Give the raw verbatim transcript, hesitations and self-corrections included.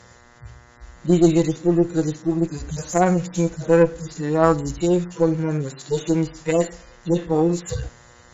Видео Республика, Республика Красавицы, который потерял детей в школе номер сто семьдесят пять, идет по улице